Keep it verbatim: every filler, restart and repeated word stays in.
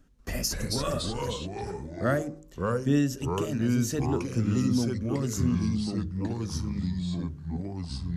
best, best work. work. Right? Right? Because again, right. as I said, look, Kalima wasn't. wasn't